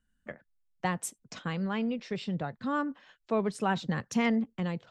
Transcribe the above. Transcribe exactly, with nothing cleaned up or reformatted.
That's timeline nutrition dot com forward slash nat ten. And I